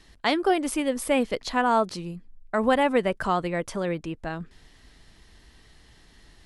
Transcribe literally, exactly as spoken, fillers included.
I am going to see them safe at Charalji, or whatever they call the artillery depot.